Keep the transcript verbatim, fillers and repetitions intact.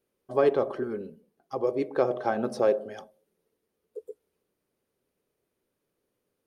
Weiter klönen, aber Wiebke hat keine Zeit mehr.